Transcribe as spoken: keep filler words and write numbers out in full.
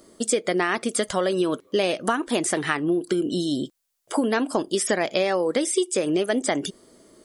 มีเจตนาที่จะทรยศและวางแผนสังหารหมู่ตื่มอีกผู้นำของอิสราเอลได้ชี้แจงในวันจันทร์ที่